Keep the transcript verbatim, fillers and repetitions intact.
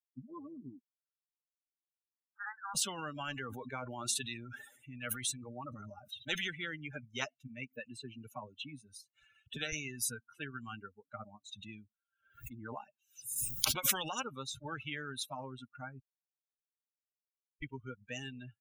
Woo-hoo. Also a reminder of what God wants to do in every single one of our lives. Maybe you're here and you have yet to make that decision to follow Jesus. Today is a clear reminder of what God wants to do in your life. But for a lot of us, we're here as followers of Christ. People who have been